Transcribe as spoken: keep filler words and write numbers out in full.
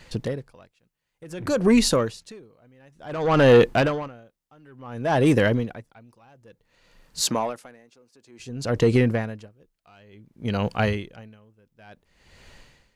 So data collection. It's a good resource too. I mean, I, I don't want to I don't want to undermine that either. I mean, I, I'm glad that smaller financial institutions are taking advantage of it. I, you know, I, I know that that